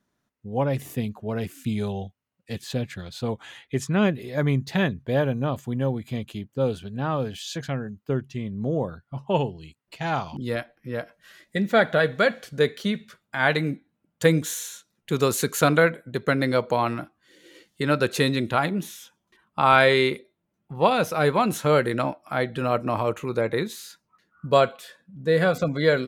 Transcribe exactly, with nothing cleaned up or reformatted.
what I think, what I feel, et cetera. So it's not, I mean, ten, bad enough. We know we can't keep those, but now there's six hundred thirteen more. Holy cow. Yeah, yeah. In fact, I bet they keep adding things to those six hundred depending upon, you know, the changing times. I was, I once heard, you know, I do not know how true that is, but they have some weird